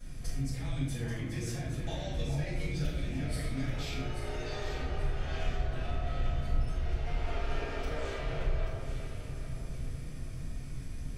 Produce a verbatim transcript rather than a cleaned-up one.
Commentary. This has all the makings of an epic match.